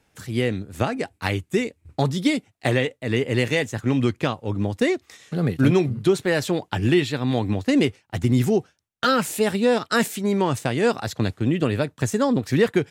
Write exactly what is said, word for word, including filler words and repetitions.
quatrième vague a été endiguée. Elle est, elle est, elle est réelle. C'est-à-dire que le nombre de cas a augmenté, non, mais... le nombre d'hospitalisations a légèrement augmenté, mais à des niveaux inférieurs, infiniment inférieurs à ce qu'on a connu dans les vagues précédentes. Donc, ça veut dire que